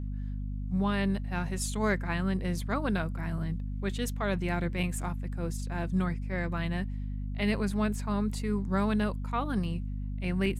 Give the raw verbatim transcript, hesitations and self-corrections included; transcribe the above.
One uh, historic island is Roanoke Island, which is part of the Outer Banks off the coast of North Carolina, and it was once home to Roanoke Colony, a late